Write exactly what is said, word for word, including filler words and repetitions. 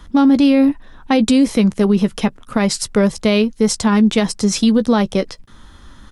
Mamma dear, I do think that we have kept Christ's birthday this time just as he would like it.